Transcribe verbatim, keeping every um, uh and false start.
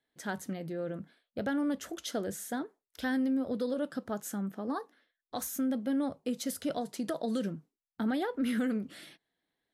tatmin ediyorum. Ya ben ona çok çalışsam, kendimi odalara kapatsam falan aslında ben o H S K altıyı da alırım. Ama yapmıyorum.